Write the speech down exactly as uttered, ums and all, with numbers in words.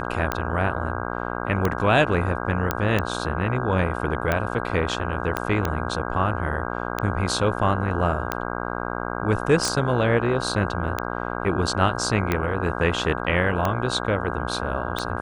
Captain Rattlin, and would gladly have been revenged in any way for the gratification of their feelings upon her whom he so fondly loved. With this similarity of sentiment, it was not singular that they should ere long discover themselves in